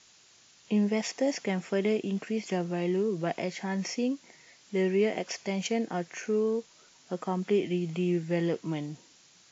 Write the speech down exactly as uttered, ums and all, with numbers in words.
investors can further increase their value by enhancing the rear extension or through A complete redevelopment